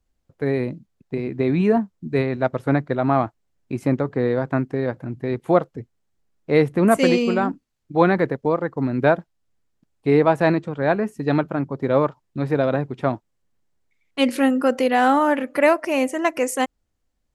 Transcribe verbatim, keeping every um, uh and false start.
de, de, de vida de la persona que la amaba. Y siento que es bastante, bastante fuerte. Este, una película Sí, buena que te puedo recomendar, que es basada en hechos reales, se llama El francotirador. No sé si la habrás escuchado. el francotirador, creo que esa es la que está.